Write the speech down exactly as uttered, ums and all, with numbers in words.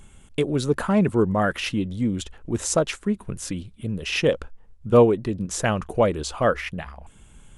It was the kind of remark she had used with such frequency in the ship, though it didn't sound quite as harsh now.